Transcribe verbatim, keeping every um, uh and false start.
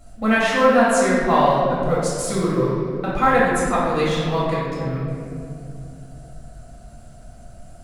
When Ashur Sir Paul approached Suru, a part of its population welcomed him.